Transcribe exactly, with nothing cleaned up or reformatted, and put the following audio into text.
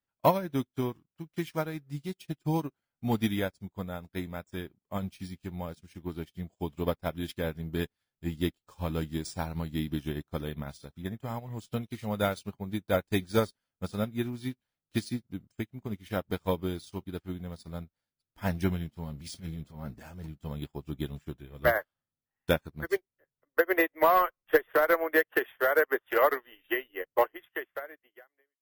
آقای دکتر تو کشورهای دیگه چطور مدیریت میکنن قیمت آن چیزی که ما اسمش گذاشتیم خودرو و تبدیلش کردیم به یک کالای سرمایه‌ای به جای کالای مصرفی؟ یعنی تو همون هوستونی که شما درس میخوندید در تگزاس مثلا یه روزی کسی فکر میکنه که شب بخوابه صبح یه دفعه ببینه مثلا پنجاه میلیون تومان، بیست میلیون تومان، ده میلیون تومان یه خودرو گرون شده. حالا در خدمت. ببینید ما کشورمون یک کشور بسیار ویژه‌ایه، با هیچ کشور دیگه هم